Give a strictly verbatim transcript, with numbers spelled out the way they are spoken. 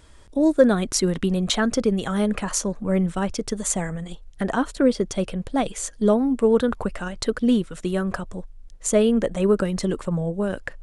All the knights who had been enchanted in the Iron Castle were invited to the ceremony, and after it had taken place, Long, Broad and Quickeye took leave of the young couple, saying that they were going to look for more work.